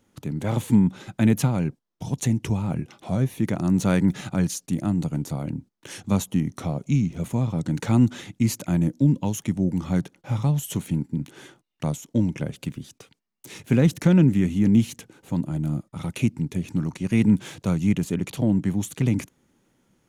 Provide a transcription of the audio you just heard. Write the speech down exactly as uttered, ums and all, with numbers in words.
Dem werfen eine Zahl prozentual häufiger anzeigen als die anderen Zahlen. Was die K I hervorragend kann, ist eine Unausgewogenheit herauszufinden, das Ungleichgewicht. Vielleicht können wir hier nicht von einer Raketentechnologie reden, da jedes Elektron bewusst gelenkt